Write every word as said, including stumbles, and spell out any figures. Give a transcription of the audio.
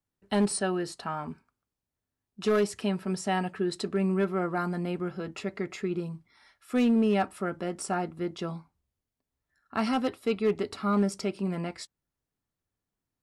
And so is Tom. Joyce came from Santa Cruz to bring River around the neighborhood trick-or-treating, freeing me up for a bedside vigil. I have it figured that Tom is taking the next